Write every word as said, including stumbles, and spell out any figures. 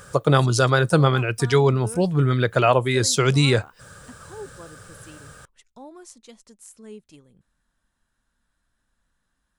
أطلقناه مزامنة مع منع التجول المفروض بالمملكة العربية السعودية.